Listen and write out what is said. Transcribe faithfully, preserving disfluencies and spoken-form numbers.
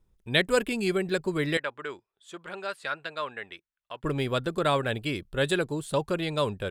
Networking ఈవెంట్లకు వెళ్ళేటప్పుడు శుభ్రంగా, శాంతంగా ఉండండి, అప్పుడు మీ వద్దకు రావడానికి ప్రజలకు సౌకర్యంగా ఉంటారు.